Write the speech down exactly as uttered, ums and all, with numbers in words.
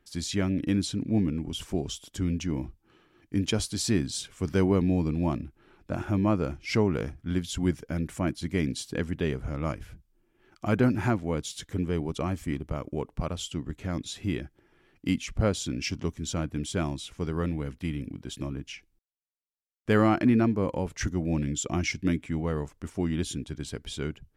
this young innocent woman was forced to endure. Injustice is, for there were more than one, that her mother, Shole, lives with and fights against every day of her life. I don't have words to convey what I feel about what Parastu recounts here. Each person should look inside themselves for their own way of dealing with this knowledge. There are any number of trigger warnings I should make you aware of before you listen to this episode.